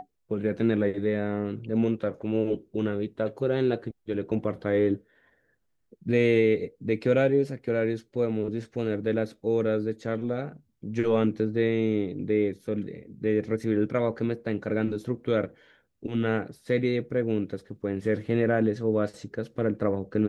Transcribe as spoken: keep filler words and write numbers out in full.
podría tener la idea de montar como una bitácora en la que yo le comparta a él de, de qué horarios a qué horarios podemos disponer de las horas de charla. Yo antes de, de, sol- de recibir el trabajo que me está encargando de estructurar una serie de preguntas que pueden ser generales o básicas para el trabajo que